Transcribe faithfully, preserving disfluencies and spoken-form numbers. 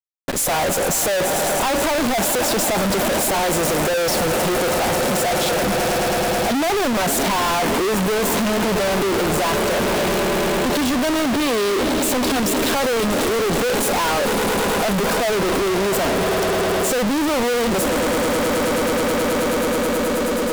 sizes. So I probably have six or seven different sizes of those from the paper crafting section. Another must-have is this handy-dandy X-Acto, because you're going to be sometimes cutting little bits out of the clay that you're using. So these are really just